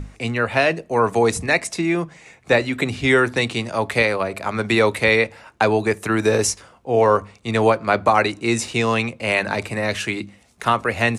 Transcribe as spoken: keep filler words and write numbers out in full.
in your head or a voice next to you that you can hear thinking, okay, like I'm going to be okay. I will get through this. Or, you know what, my body is healing and I can actually comprehend